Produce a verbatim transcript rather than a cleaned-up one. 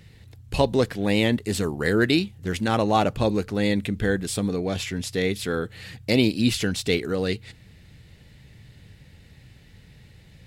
Public land is a rarity. There's not a lot of public land compared to some of the western states or any eastern state, really.